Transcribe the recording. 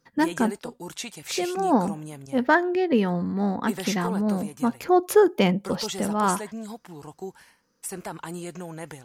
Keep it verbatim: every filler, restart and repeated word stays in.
なかと。でも、エヴァンゲリオンもアキラも、まあ、共通点としては、